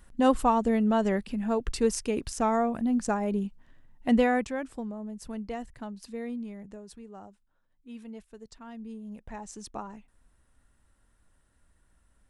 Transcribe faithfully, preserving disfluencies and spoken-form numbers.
No father and mother can hope to escape sorrow and anxiety, and there are dreadful moments when death comes very near those we love, even if for the time being it passes by.